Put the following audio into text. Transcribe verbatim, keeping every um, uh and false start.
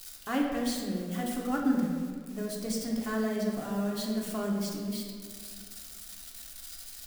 I personally had forgotten them, those distant allies of ours in the farthest east.